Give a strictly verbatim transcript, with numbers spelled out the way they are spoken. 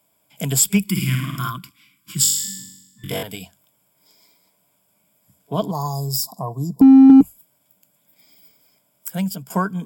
and to speak to him about his identity. What lies are we believing? I think it's important